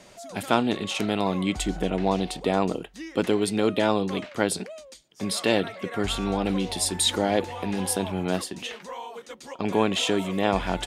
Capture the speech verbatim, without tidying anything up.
I found an instrumental on YouTube that I wanted to download, but there was no download link present. Instead, the person wanted me to subscribe and then send him a message. I'm going to show you now how to